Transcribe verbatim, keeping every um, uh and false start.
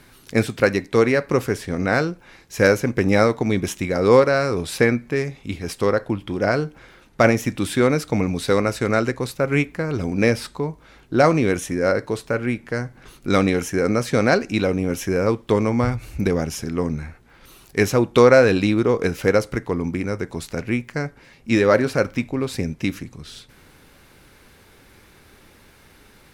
En su trayectoria profesional se ha desempeñado como investigadora, docente y gestora cultural para instituciones como el Museo Nacional de Costa Rica, la UNESCO, la Universidad de Costa Rica, la Universidad Nacional y la Universidad Autónoma de Barcelona. Es autora del libro Esferas Precolombinas de Costa Rica y de varios artículos científicos.